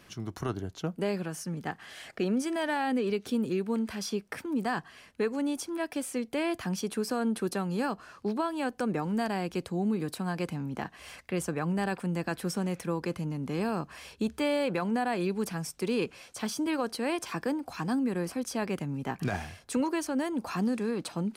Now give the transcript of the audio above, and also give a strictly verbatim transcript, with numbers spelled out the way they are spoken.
중도 풀어드렸죠? 네, 그렇습니다. 그 임진왜란을 일으킨 일본 탓이 큽니다. 왜군이 침략했을 때 당시 조선 조정이요 우방이었던 명나라에게 도움을 요청하게 됩니다. 그래서 명나라 군대가 조선에 들어오게 됐는데요. 이때 명나라 일부 장수들이 자신들 거처에 작은 관악묘를 설치하게 됩니다. 네. 중국에서는 관우를 전투